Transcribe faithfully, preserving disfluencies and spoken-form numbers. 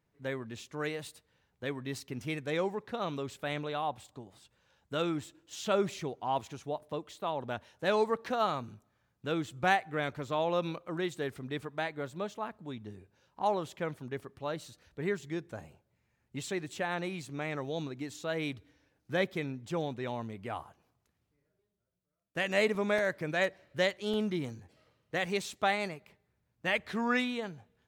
They were distressed. They were discontented. They overcome those family obstacles, those social obstacles, what folks thought about. They overcome those backgrounds, because all of them originated from different backgrounds, much like we do. All of us come from different places. But here's the good thing. You see, the Chinese man or woman that gets saved, they can join the army of God. That Native American, that, that Indian, that Hispanic, that Korean,